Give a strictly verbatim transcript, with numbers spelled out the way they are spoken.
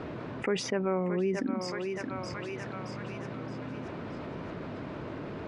For several reasons.